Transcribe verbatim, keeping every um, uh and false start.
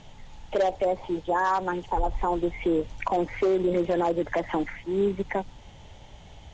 Cretece já na instalação desse Conselho Regional de Educação Física.